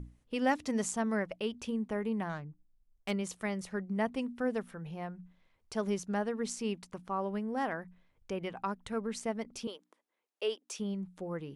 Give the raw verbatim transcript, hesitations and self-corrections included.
He left in the summer of eighteen thirty-nine, and his friends heard nothing further from him till his mother received the following letter dated October seventeenth, eighteen forty.